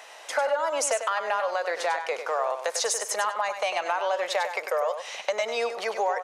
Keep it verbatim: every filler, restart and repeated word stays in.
Tried it on, you said, I'm not a leather jacket girl. That's just, it's not my thing. I'm not a leather jacket girl. And then you, you wore it.